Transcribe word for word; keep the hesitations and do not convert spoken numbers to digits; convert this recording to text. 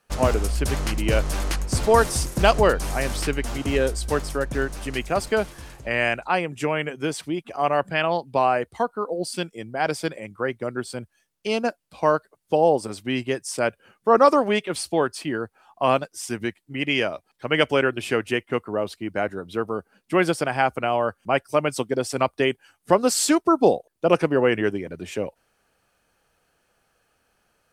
Part of the Civic Media Sports Network. I am Civic Media Sports Director Jimmy Kuska, and I am joined this week on our panel by Parker Olson in Madison and Greg Gunderson in Park Falls as we get set for another week of sports here on Civic Media. Coming up later in the show, Jake Kokorowski, Badger Observer, joins us in a half an hour. Mike Clemens will get us an update from the Super Bowl. That'll come your way near the end of the show.